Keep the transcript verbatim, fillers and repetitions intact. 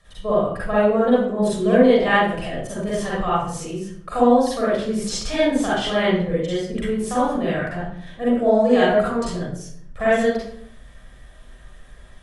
book by one of the most learned advocates of this hypothesis calls for at least ten such land bridges between South America and all the other continents, present